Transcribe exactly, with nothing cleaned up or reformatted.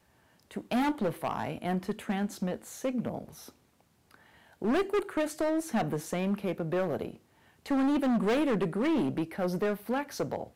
to amplify and to transmit signals. Liquid crystals have the same capability, to an even greater degree because they're flexible.